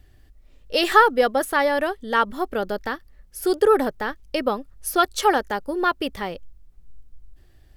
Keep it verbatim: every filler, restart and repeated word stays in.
ଏହା ବ୍ୟବସାୟର ଲାଭପ୍ରଦତା, ସୁଦୃଢ଼ତା ଏବଂ ସ୍ୱଚ୍ଛଳତାକୁ ମାପିଥାଏ ।